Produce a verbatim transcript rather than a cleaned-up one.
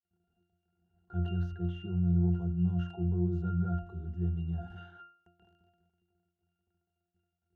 Как я вскочил на его подножку, было загадкою для меня.